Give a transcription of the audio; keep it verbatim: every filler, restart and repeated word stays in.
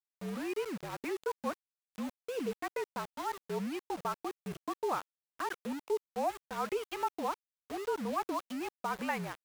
ᱩᱱᱤᱨᱮᱱ ᱜᱟᱫᱮᱞ ᱡᱚᱠᱷᱚᱱ ᱪᱩᱠᱛᱤ ᱞᱮᱠᱟᱛᱮ ᱥᱟᱯᱷᱟᱣᱟᱱ ᱠᱟᱹᱢᱤᱭᱟᱹ ᱠᱚ ᱵᱟᱠᱚ ᱡᱷᱤᱡ ᱠᱚᱣᱟ ᱟᱨ ᱩᱱᱠᱩ ᱠᱚᱢ ᱠᱟᱹᱣᱰᱤᱭ ᱮᱢᱟ ᱠᱚᱣᱟ ᱩᱱᱫᱚ ᱱᱚᱣᱟ ᱫᱚ ᱤᱧᱮ ᱯᱟᱜᱞᱟᱧᱟ ᱾